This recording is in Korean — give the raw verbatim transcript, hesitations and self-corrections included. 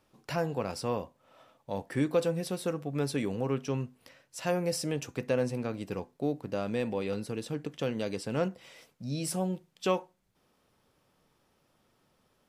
못한 거라서 어, 교육과정 해설서를 보면서 용어를 좀 사용했으면 좋겠다는 생각이 들었고, 그 다음에 뭐 연설의 설득 전략에서는 이성적